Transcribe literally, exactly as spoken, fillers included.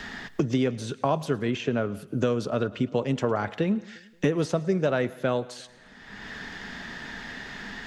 the obs- observation of those other people interacting, it was something that I felt